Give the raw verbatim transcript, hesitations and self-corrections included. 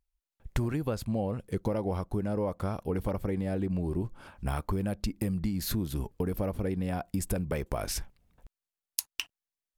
Two Rivers Mall ikoragwo hakuhĩ na Rwaka uri barabara-inĩ ya Limuru na hakuhĩ na T M D Isuzu uri barabara-inĩ ya Eastern Bypass.